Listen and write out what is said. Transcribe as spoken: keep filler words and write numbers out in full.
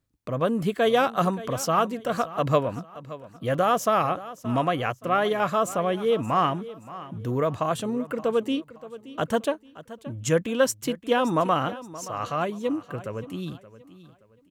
प्रबन्धिकया अहं प्रसादितः अभवं यदा सा मम यात्रायाः समये मां दूरभाषं कृतवती अथ च जटिलस्थित्यां मम साहाय्यं कृतवती।